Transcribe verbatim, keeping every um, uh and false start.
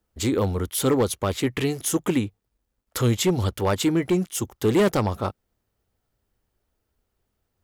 जी अमृतसर वचपाची ट्रेन चुकली, थंयची म्हत्वाची मीटिंग चुकतली आतां म्हाका.